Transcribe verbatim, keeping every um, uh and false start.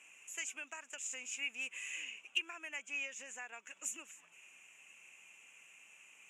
Jesteśmy bardzo szczęśliwi i mamy nadzieję, że za rok znów